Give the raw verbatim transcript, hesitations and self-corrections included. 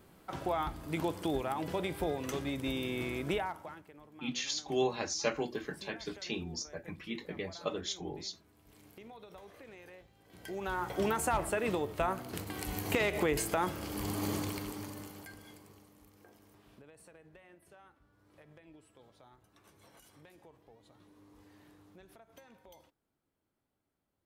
Acqua di cottura, un po' di fondo di, di, di acqua anche normale. Each school has several different types of teams that compete against other schools. In modo da ottenere una, una salsa ridotta che è questa. Deve essere densa e ben gustosa, ben corposa. Nel frattempo